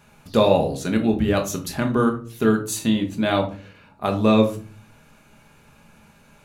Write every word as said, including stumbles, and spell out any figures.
Dolls, and it will be out September thirteenth. Now, I love